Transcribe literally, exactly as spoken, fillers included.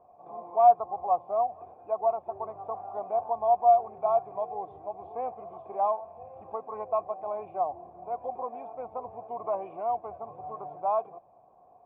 um quarto da população, e agora essa conexão com o Cambé com a nova unidade, o novo, novo centro industrial que foi projetado para aquela região. Então é compromisso pensando no futuro da região, pensando no futuro da cidade.